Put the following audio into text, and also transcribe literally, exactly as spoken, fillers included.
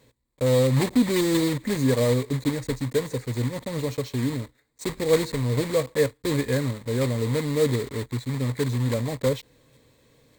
Euh, beaucoup de plaisir à obtenir cet item, ça faisait longtemps que j'en cherchais une. C'est pour aller sur mon Rublard R P V M, d'ailleurs dans le même mode euh, que celui dans lequel j'ai mis la Mantache.